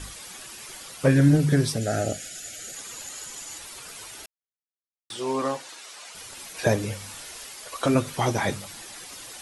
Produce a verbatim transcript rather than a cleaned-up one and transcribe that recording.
قليل ممكن سنعرف. زورة ثانية، أفكر لك في واحدة حلوة.